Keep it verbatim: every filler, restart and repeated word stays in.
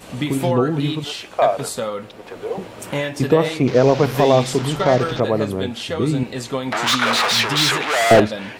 before each episode. And today, então assim, ela vai falar sobre um cara que trabalha no F B I.